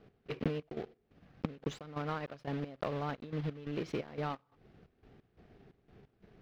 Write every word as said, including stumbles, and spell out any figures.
niin kuin, niin kuin sanoin aikaisemmin, että ollaan inhimillisiä ja